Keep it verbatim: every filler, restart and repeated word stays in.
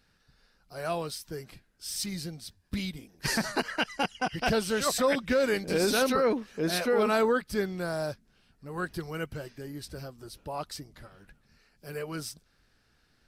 I always think season's beatings because they're sure. so good in December. It's true. It's and true. When I worked in uh, when I worked in Winnipeg, they used to have this boxing card, and it was